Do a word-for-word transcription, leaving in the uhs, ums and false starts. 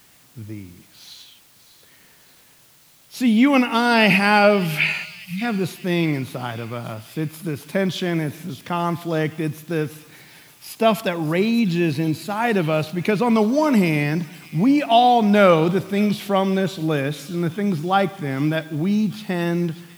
these. See, you and I have, have this thing inside of us. It's this tension, it's this conflict, it's this stuff that rages inside of us because on the one hand, we all know the things from this list and the things like them that we tend